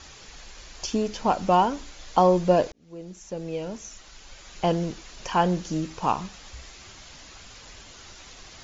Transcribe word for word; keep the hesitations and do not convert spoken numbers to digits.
Tee Tua Ba, Albert Winsemius, and Tan Gee Paw.